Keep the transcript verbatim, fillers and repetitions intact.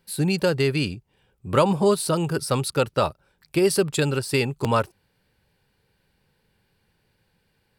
సునీతి దేవి బ్రహ్మోస్ సంఘ్ సంస్కర్త కేశబ్ చంద్ర సేన్ కుమార్తె.